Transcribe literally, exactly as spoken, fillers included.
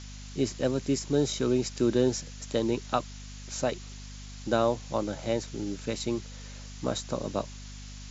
its advertisement showing students standing upside down on a hands refreshing much talked about